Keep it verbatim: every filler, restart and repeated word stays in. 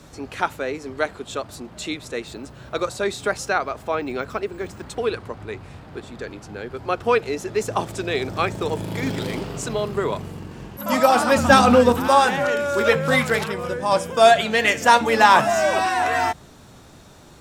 in cafes and record shops and tube stations. I got so stressed out about finding I can't even go to the toilet properly, which you don't need to know. But my point is that this afternoon I thought of Googling Simon Ruoff. You guys missed out on all the fun. We've been pre-drinking for the past thirty minutes, haven't we, lads?